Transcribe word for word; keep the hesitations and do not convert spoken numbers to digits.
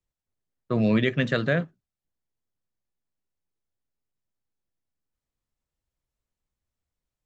तो मूवी देखने चलते हैं।